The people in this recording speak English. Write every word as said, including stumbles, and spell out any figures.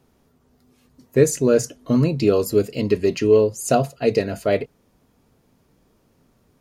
This list only deals with individual, self-identified